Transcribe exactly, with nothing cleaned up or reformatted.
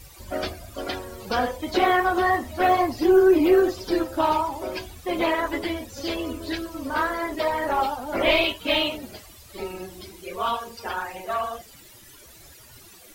But the gentlemen friends who used to call, they never did seem to mind at all. They came to give on side off.